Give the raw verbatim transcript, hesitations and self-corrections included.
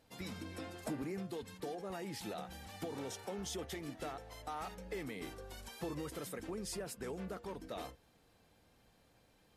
Cubriendo toda la isla por los once ochenta A M, por nuestras frecuencias de onda corta.